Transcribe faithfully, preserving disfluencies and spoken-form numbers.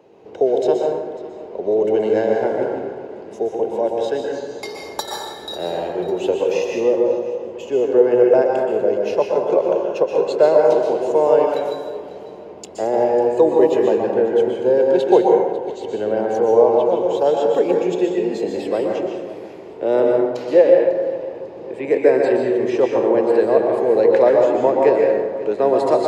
Porter, award-winning ale apparently, four point five percent. Uh, we've also got Stuart, Stuart Brewing in the back with a chocolate clock, chocolate stout, four point five. And Thornbridge have made an appearance with their Bliss Point, which has been around for a while as well. So some pretty interesting things in this range. Um, yeah, if you get down to your little shop on a Wednesday night before they close, you might get it. There's no one's touched